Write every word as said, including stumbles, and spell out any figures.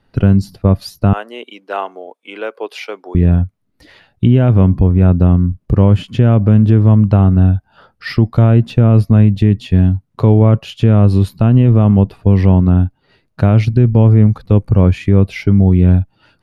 natręctwa wstanie i da mu, ile potrzebuje. I ja wam powiadam, proście, a będzie wam dane, szukajcie, a znajdziecie, kołaczcie, a zostanie wam otworzone. Każdy bowiem, kto prosi, otrzymuje,